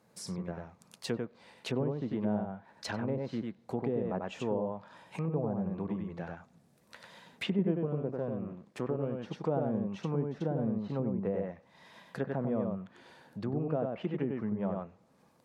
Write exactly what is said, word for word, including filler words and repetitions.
있습니다. 즉 결혼식이나 장례식 곡에 맞추어 행동하는 놀이입니다. 피리를 부는 것은 결혼을 축구하는 춤을 추라는 신호인데, 그렇다면 누군가 피리를 불면